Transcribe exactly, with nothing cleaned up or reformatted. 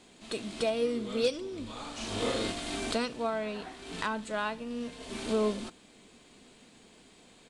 they win, don't worry, our dragon will